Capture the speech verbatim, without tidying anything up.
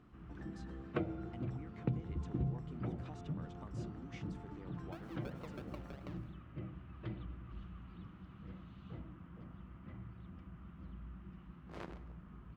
And we're committed to working with customers on solutions for their water bills.